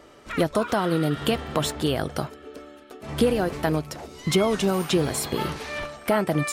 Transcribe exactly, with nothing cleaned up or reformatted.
ja totaalinen kepposkielto. Kirjoittanut Jojo Gillespie. Kääntänyt